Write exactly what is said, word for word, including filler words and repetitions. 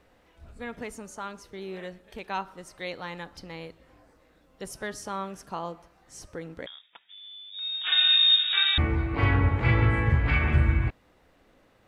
We're going to play some songs for you to kick off this great lineup tonight. This first song's called Spring Break.